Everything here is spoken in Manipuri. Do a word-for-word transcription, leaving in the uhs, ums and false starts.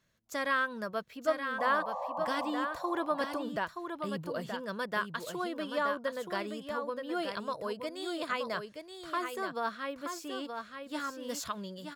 ꯆꯔꯥꯡꯅꯕ ꯐꯤꯚꯝꯗ ꯒꯥꯔꯤ ꯊꯧꯔꯕ ꯃꯇꯨꯡꯗ ꯑꯩꯕꯨ ꯑꯍꯤꯡ ꯑꯃꯗ ꯑꯁꯣꯏꯕ ꯌꯥꯎꯗꯅ ꯒꯥꯔꯤ ꯊꯧꯕ ꯃꯤꯑꯣꯏ ꯑꯃ ꯑꯣꯏꯒꯅꯤ ꯍꯥꯏꯅ ꯊꯥꯖꯕ ꯍꯥꯏꯕꯁꯤ ꯌꯥꯝꯅ ꯁꯥꯎꯅꯤꯡꯢ ꯫